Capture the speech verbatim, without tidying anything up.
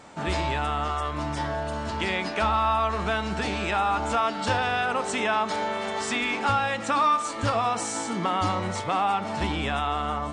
Si aitos dos mans par triam.